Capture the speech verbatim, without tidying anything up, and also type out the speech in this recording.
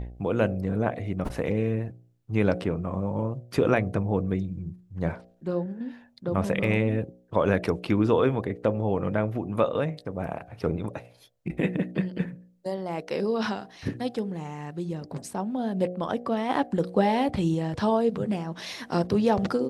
Mỗi lần nhớ lại thì nó sẽ như là kiểu nó chữa lành tâm hồn mình nhỉ. Đúng, Nó đúng, sẽ đúng, đúng. gọi là kiểu cứu rỗi một cái tâm hồn nó đang vụn vỡ ấy các bạn, kiểu như vậy. Ừ, ừ. Nên là kiểu ờ, nói chung là bây giờ cuộc sống ờ, mệt mỏi quá, áp lực quá thì ờ, thôi bữa nào ờ, tụi dòng cứ